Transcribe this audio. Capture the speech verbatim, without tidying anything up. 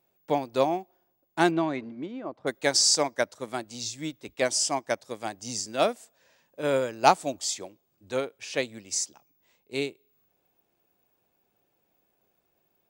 pendant un an et demi, entre quinze cent quatre-vingt-dix-huit et quinze cent quatre-vingt-dix-neuf, euh, la fonction de Cheikh ul-Islam. Et